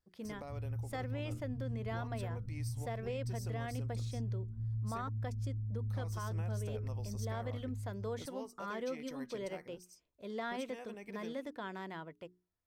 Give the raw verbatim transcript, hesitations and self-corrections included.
Survey സന്തു Niramaya survey ഭദ്രാണി പശ്യന്തു മാ കശ്ചിത് ദുഃഖ ഭാഗ് ഭവേത്. എല്ലാവരിലും സന്തോഷവും ആരോഗ്യവും പുലരട്ടെ, എല്ലായിടത്തും നല്ലത് കാണാനാവട്ടെ.